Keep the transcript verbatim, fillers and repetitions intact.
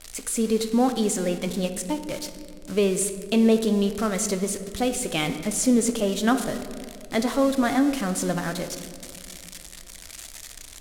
succeeded more easily than he expected, viz. in making me promise to visit the place again as soon as occasion offered, and to hold my own counsel about it.